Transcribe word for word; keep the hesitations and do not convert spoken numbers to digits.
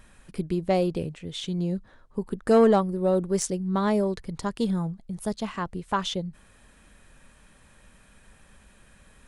It could be very dangerous, she knew, who could go along the road whistling My Old Kentucky Home in such a happy fashion.